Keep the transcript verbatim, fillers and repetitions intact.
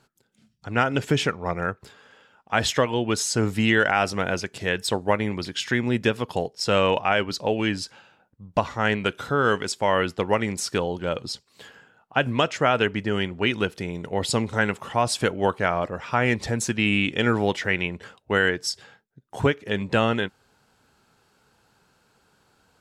I'm not an efficient runner. I struggled with severe asthma as a kid, so running was extremely difficult. So I was always behind the curve as far as the running skill goes. I'd much rather be doing weightlifting or some kind of CrossFit workout or high intensity interval training where it's quick and done. And